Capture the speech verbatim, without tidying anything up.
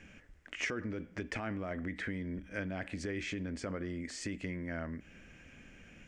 shorten the, the time lag between an accusation and somebody seeking um,